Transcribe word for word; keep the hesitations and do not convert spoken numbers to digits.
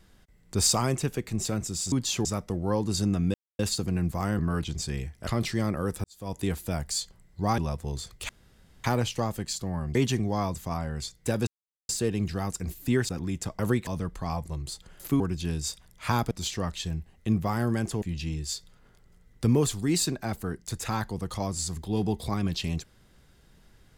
The scientific consensus is that the world is in the midst of an environmental emergency. A country on Earth has felt the effects, rise levels, catastrophic storms, raging wildfires, devastating droughts, and fierce that lead to every other problems, food shortages, habitat destruction, environmental refugees. The most recent effort to tackle the causes of global climate change